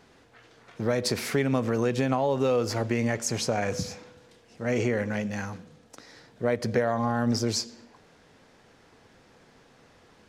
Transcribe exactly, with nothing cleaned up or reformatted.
The right to freedom of religion, all of those are being exercised right here and right now. The right to bear arms, there's